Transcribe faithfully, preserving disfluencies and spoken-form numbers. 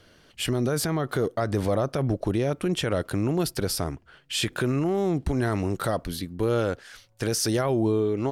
Și mi-am dat seama că adevărata bucurie atunci era când nu mă stresam și când nu puneam în cap, zic, bă, trebuie să iau